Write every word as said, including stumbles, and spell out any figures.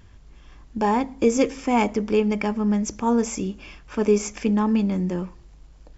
but is it fair to blame the government's policy for this phenomenon though